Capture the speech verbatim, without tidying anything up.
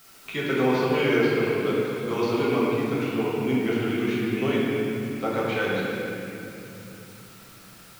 Какие-то голосовые, я скажу так, голосовым анкетам, что мы между ведущими мной так общаемся.